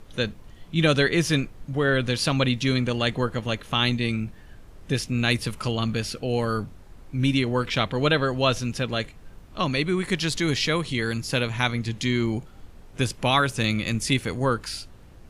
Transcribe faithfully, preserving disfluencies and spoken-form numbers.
that, you know, there isn't where there's somebody doing the legwork of like finding this Knights of Columbus or Media Workshop or whatever it was and said like, oh, maybe we could just do a show here instead of having to do this bar thing and see if it works.